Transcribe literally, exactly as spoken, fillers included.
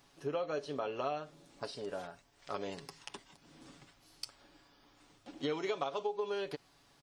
들어가지 말라 하시니라. 아멘. 예, 우리가 마가복음을